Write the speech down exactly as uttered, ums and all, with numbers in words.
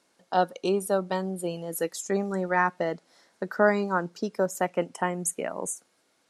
of azobenzene is extremely rapid, occurring on picosecond timescales.